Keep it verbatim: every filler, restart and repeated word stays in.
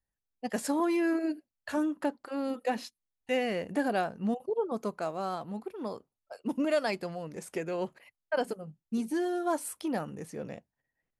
なんかそういう感覚がして、だから潜るのとかは、潜るの、潜らないと思うんですけど、ただその水は好きなんですよね。